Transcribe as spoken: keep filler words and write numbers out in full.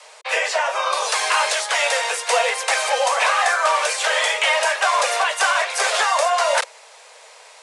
Deja vu, I've just been in this place before. Higher on the street, and I know it's my time to go home.